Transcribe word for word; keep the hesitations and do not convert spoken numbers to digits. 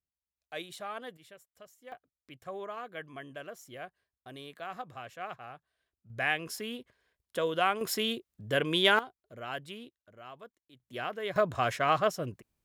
ऐशानदिशस्थस्य पिथौरागढ्मण्डलस्य अनेकाः भाषाः, ब्याङ्ग्सी, चौदाङ्ग्सी, दर्मिया, राजी, रावत् इत्यादयः भाषाः सन्ति।